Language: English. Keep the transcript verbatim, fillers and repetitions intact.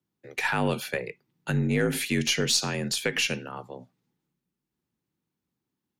and Caliphate, a near-future science fiction novel.